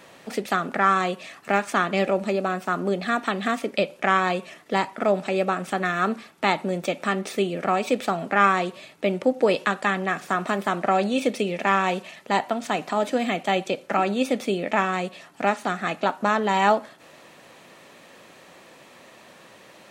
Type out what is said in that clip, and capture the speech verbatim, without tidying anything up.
สิบสามรายรักษาในโรงพยาบาล สามหมื่นห้าพันห้าสิบเอ็ด รายและโรงพยาบาลสนาม แปดหมื่นเจ็ดพันสี่ร้อยสิบสอง รายเป็นผู้ป่วยอาการหนัก สามพันสามร้อยยี่สิบสี่ รายและต้องใส่ท่อช่วยหายใจเจ็ดร้อยยี่สิบสี่รายรักษาหายกลับบ้านแล้ว